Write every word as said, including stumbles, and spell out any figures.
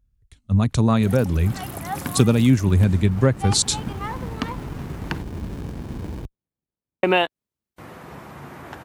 and like to lie abed late, so that I usually had to get breakfast. Hey, man.